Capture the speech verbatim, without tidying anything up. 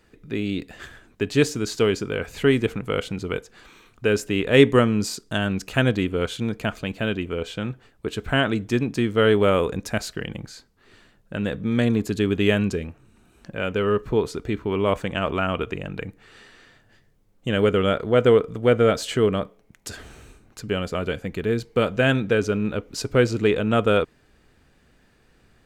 The the gist of the story is that there are three different versions of it. There's the Abrams and Kennedy version, the Kathleen Kennedy version, which apparently didn't do very well in test screenings. And it mainly to do with the ending. Uh, there were reports that people were laughing out loud at the ending. You know, whether that, whether whether that's true or not, t- to be honest, I don't think it is. But then there's an, a, supposedly another